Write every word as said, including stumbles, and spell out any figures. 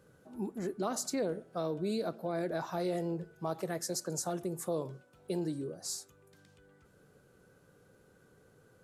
Last year, uh, we acquired a high-end market access consulting firm in the U S.